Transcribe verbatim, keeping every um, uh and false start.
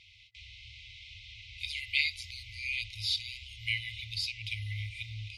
His remains nearby at the Sodom Memorial Cemetery in